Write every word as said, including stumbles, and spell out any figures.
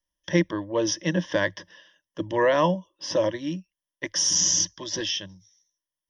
paper was in effect the Burel Sari Exposition.